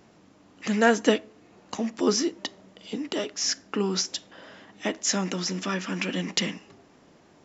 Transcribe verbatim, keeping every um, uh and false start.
The Nasdaq Composite Index closed at seven thousand five hundred and ten.